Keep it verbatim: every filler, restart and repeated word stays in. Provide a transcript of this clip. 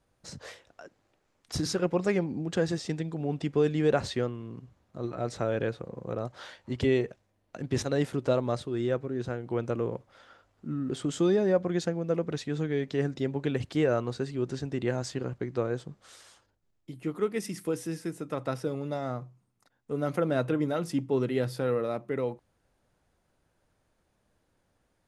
Se, se reporta que muchas veces sienten como un tipo de liberación al, al saber eso, ¿verdad? Y que empiezan a disfrutar más su día porque se dan cuenta lo, lo- su, su día a día porque se dan cuenta lo precioso que, que es el tiempo que les queda. No sé si vos te sentirías así respecto a eso. Y yo creo que si fuese, si se tratase de una, de una enfermedad terminal, sí podría ser, ¿verdad? Pero